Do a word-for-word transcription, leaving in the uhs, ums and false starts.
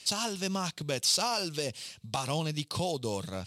Salve Macbeth, salve, barone di Cawdor.